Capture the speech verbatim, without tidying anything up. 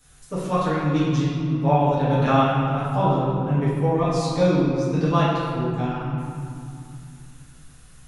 The fluttering legion involved ever died, I follow, and before us goes the delightful kind.